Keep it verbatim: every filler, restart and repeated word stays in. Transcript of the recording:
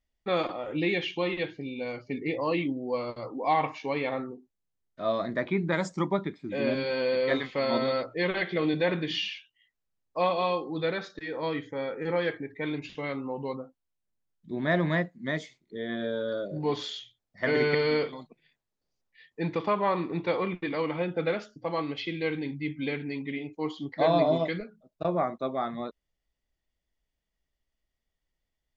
أنا ليا شويه في ال في الاي اي واعرف شويه عنه. اه انت اكيد درست روبوتكس بما انك آه، بتتكلم في الموضوع ده. فايه رايك لو ندردش؟ اه اه ودرست اي اي، فايه رايك نتكلم شويه عن الموضوع ده؟ وماله مات ماشي أه... بص. تحب تتكلم في آه، الموضوع ده؟ انت طبعا انت قول لي الاول، هل انت درست طبعا ماشين ليرنينج، ديب ليرنينج، رينفورسمنت ليرنينج اه اه وكده؟ طبعا طبعا.